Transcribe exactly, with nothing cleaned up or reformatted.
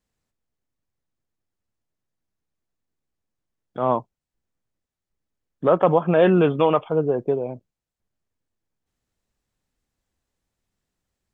اه. لا طب واحنا ايه اللي زنقنا في حاجه زي كده يعني؟